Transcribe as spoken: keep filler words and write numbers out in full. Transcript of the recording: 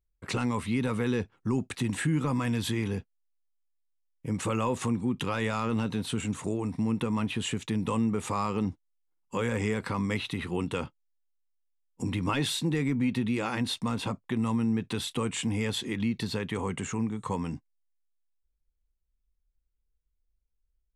klang auf jeder Welle »Lobt den Führer, meine Seele«. Im Verlauf von gut drei Jahren hat inzwischen froh und munter manches Schiff den Don befahren. Euer Heer kam mächtig runter. Um die meisten der Gebiete, die ihr einstmals habt genommen, mit des deutschen Heers Elite seid ihr heute schon gekommen.